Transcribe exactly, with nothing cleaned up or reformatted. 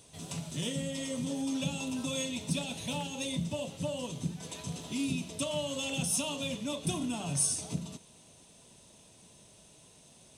Emulando el yajá de Pospod y todas las aves nocturnas.